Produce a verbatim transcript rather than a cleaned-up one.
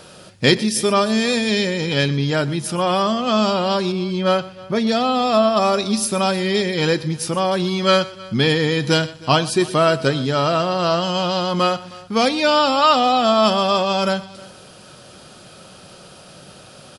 את ישראל מיד מצרים, וירא ישראל את מצרים מת על שפת הים, וירא